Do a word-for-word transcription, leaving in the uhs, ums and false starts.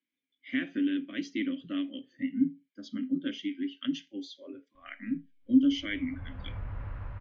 Häfele weist jedoch darauf hin, dass man unterschiedlich anspruchsvolle Fragen unterscheiden könnte.